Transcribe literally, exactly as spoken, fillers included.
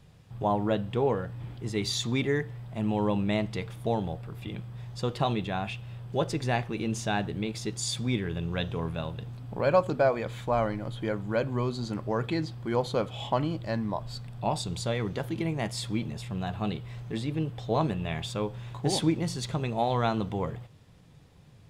while Red Door is a sweeter and more romantic formal perfume. So tell me, Josh, what's exactly inside that makes it sweeter than Red Door Velvet? Right off the bat, we have flowery notes. We have red roses and orchids. We also have honey and musk. Awesome. So yeah, we're definitely getting that sweetness from that honey. There's even plum in there. So cool. The sweetness is coming all around the board.